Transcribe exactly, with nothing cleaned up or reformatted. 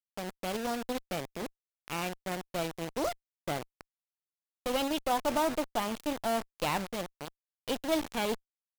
from cell one to cell two and from cell two to cell. So when we talk about the function of gap junction, it will help